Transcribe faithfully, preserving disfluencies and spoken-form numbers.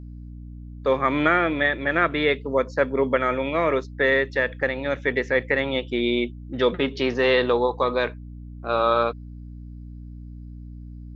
तो हम ना मैं मैं ना अभी एक व्हाट्सएप ग्रुप बना लूंगा और उस पे चैट करेंगे और फिर डिसाइड करेंगे कि जो भी चीजें लोगों को अगर